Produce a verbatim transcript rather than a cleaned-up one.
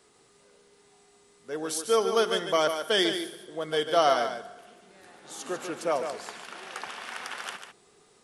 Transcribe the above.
They were still living by faith when they died, Scripture tells us.